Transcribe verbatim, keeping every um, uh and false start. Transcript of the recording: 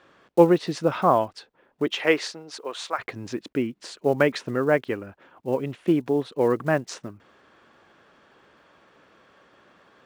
Or it is the heart, which hastens or slackens its beats, or makes them irregular, or enfeebles or augments them.